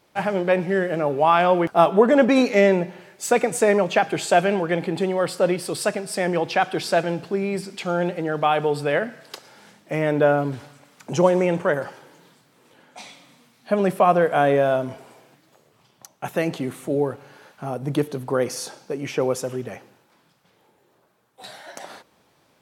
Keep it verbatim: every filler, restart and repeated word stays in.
I haven't been here in a while. We, uh, we're going to be in Second Samuel chapter seven. We're going to continue our study. So Second Samuel chapter seven, please turn in your Bibles there and um, join me in prayer. Heavenly Father, I um, I thank you for uh, the gift of grace that you show us every day.